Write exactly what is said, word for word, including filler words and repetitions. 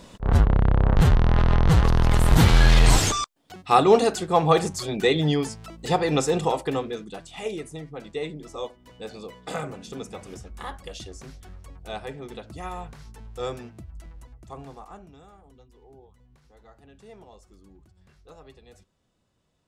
Hallo und herzlich willkommen heute zu den Daily News. Ich habe eben das Intro aufgenommen und mir so gedacht, hey, jetzt nehme ich mal die Daily News auf. Da ist mir so, äh, meine Stimme ist gerade so ein bisschen abgeschissen. Äh, habe ich mir so gedacht, ja, ähm, fangen wir mal an, ne? Und dann so, oh, ich habe gar keine Themen rausgesucht. Das habe ich dann jetzt